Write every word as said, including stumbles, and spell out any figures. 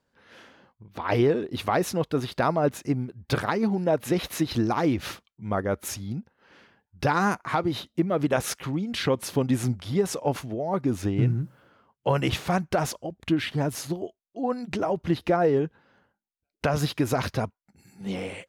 Weil ich weiß noch, dass ich damals im dreihundertsechzig Live Magazin, da habe ich immer wieder Screenshots von diesem Gears of War gesehen mhm. und ich fand das optisch ja so unglaublich geil, dass ich gesagt habe, nee,